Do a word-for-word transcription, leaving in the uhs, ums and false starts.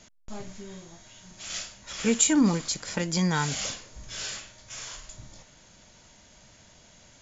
включи мультик фердинанд